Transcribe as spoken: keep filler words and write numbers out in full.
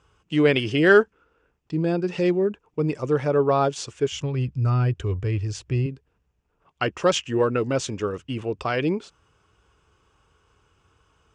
You any here?" demanded Hayward, when the other had arrived sufficiently nigh to abate his speed. "I trust you are no messenger of evil tidings?"